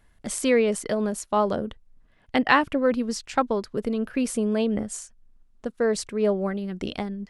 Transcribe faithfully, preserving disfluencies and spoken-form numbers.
A serious illness followed, and afterward he was troubled with an increasing lameness, the first real warning of the end.